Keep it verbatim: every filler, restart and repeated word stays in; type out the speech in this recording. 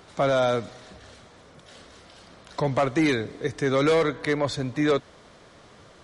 para compartir este dolor que hemos sentido